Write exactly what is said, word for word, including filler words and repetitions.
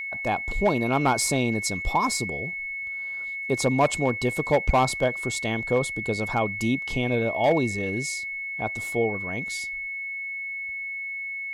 at that point, and I'm not saying it's impossible, it's a much more difficult prospect for Stamkos because of how deep Canada always is at the forward ranks.